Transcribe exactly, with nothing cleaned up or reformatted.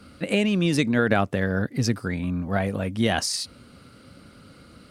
Any music nerd out there is agreeing, right? Like, yes,